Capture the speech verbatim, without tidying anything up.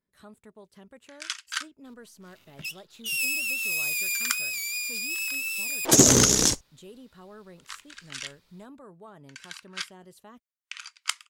Comfortable temperature? Sleep Number smart beds let you individualize your comfort, so you sleep better tonight. J D Power ranked Sleep Number number one in customer satisfaction.